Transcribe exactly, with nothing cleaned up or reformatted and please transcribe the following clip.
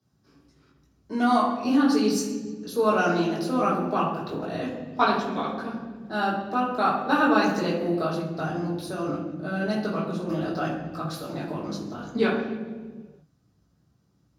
No ihan siis suoraan niin, että suoraan kun palkka tulee. Paljonko sun palkkaa? Ää, palkka vähän vaihtelee kuukausittain, mutta se on ää, nettopalkka suunnilleen jotain kaksi tonnia kolmesataa. Joo.